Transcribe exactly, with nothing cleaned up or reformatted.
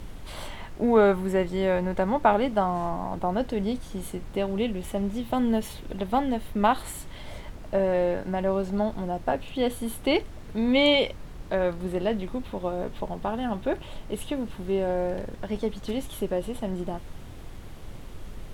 Où euh, vous aviez euh, notamment parlé d'un, d'un atelier qui s'est déroulé le samedi vingt-neuf, le vingt-neuf mars. Euh, malheureusement, on n'a pas pu y assister, mais euh, vous êtes là du coup pour, euh, pour en parler un peu. Est-ce que vous pouvez euh, récapituler ce qui s'est passé samedi dernier ?